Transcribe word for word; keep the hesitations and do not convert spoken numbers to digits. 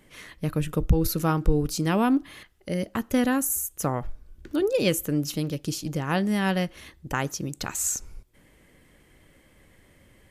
Jakoś go pousuwałam, poucinałam. A teraz co? No nie jest ten dźwięk jakiś idealny, ale dajcie mi czas.